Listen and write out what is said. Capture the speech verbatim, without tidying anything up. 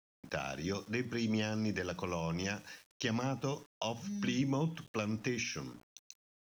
dei primi anni della colonia chiamato of Plymouth Plantation.